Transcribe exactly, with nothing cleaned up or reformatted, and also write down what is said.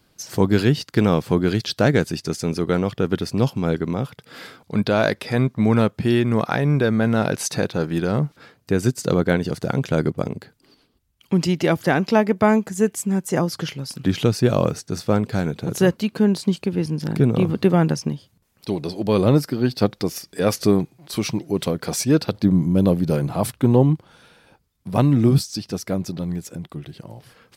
Vor Gericht, genau, vor Gericht steigert sich das dann sogar noch, da wird es nochmal gemacht. Und da erkennt Mona P. nur einen der Männer als Täter wieder, der sitzt aber gar nicht auf der Anklagebank. Und die, die auf der Anklagebank sitzen, hat sie ausgeschlossen? Die schloss sie aus, das waren keine Täter. Also die können es nicht gewesen sein, genau. die, die waren das nicht. So, das Oberlandesgericht hat das erste Zwischenurteil kassiert, hat die Männer wieder in Haft genommen. Wann löst sich das Ganze dann jetzt endgültig auf?